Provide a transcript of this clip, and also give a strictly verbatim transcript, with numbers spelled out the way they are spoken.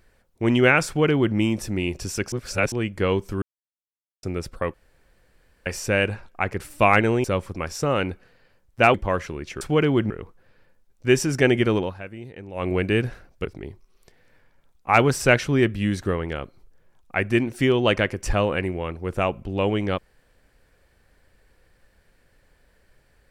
When you ask what it would mean to me to successfully go through in this program, I said I could finally self with my son. That would be partially true. That's what it would do. This is going to get a little heavy and long-winded, but with me. I was sexually abused growing up. I didn't feel like I could tell anyone without blowing up.